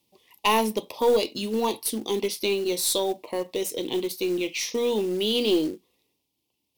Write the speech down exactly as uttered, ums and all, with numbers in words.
As the poet, you want to understand your soul purpose and understand your true meaning